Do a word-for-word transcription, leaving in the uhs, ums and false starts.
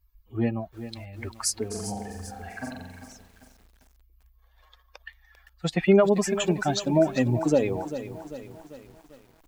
上の、えー、ルックスというものではないかと思います。そしてフィンガーボードセクションに関しても、えー、木材を